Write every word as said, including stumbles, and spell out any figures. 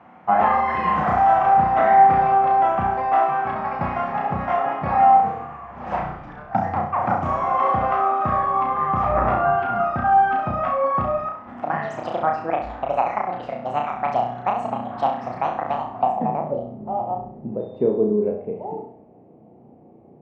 बच्चों को दूर रखे।